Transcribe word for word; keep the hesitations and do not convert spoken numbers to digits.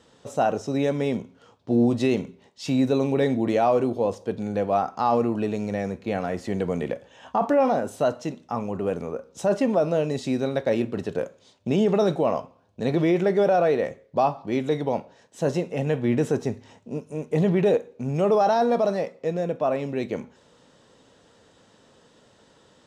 സരസ്വതി അമ്മയും പൂജയും ശീതളും കൂടെയും കൂടി ആ ഒരു ഹോസ്പിറ്റലിൻ്റെ ആ ഒരു ഉള്ളിൽ ഇങ്ങനെ നിൽക്കുകയാണ് ഐ സിയുവിൻ്റെ മുന്നിൽ. അപ്പോഴാണ് സച്ചിൻ അങ്ങോട്ട് വരുന്നത്. സച്ചിൻ വന്നു കഴിഞ്ഞ് ശീതളിൻ്റെ കയ്യിൽ പിടിച്ചിട്ട്, നീ ഇവിടെ നിൽക്കുവാണോ? നിനക്ക് വീട്ടിലേക്ക് വരാറായില്ലേ? വാ വീട്ടിലേക്ക് പോകാം. സച്ചിൻ, എന്നെ വിട് സച്ചിൻ, എന്നെ വിട്, നിന്നോട് വരാനല്ലേ പറഞ്ഞേ എന്ന് തന്നെ പറയുമ്പോഴേക്കും